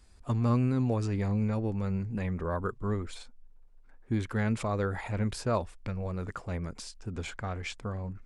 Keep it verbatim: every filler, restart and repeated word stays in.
Among them was a young nobleman named Robert Bruce, whose grandfather had himself been one of the claimants to the Scottish throne.